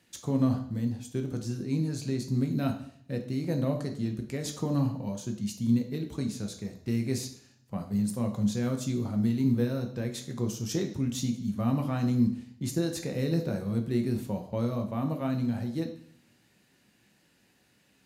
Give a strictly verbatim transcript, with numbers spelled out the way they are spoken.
Gaskunder, men støttepartiet Enhedslisten mener, at det ikke er nok at hjælpe gaskunder, også de stigende elpriser skal dækkes. Fra Venstre og Konservative har meldingen været, at der ikke skal gå socialpolitik i varmeregningen. I stedet skal alle, der i øjeblikket får højere varmeregninger, have hjælp